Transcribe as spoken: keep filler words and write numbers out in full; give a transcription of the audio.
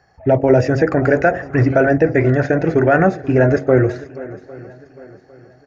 La población se concreta principalmente en pequeños centros urbanos y grandes pueblos.